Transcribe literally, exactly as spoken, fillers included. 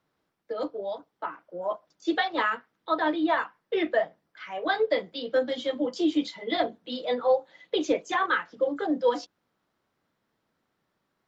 德国、法国、西班牙、澳大利亚、日本、台湾等地纷纷宣布继续承认 B N O， 并且加码提供更多